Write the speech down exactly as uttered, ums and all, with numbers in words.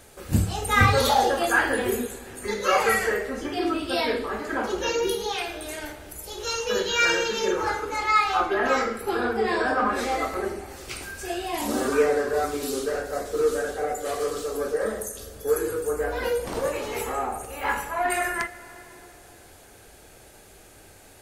పోలీసులు